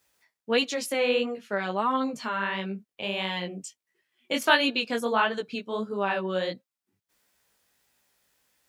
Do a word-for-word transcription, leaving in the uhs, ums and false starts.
waitressing for a long time. And it's funny because a lot of the people who I would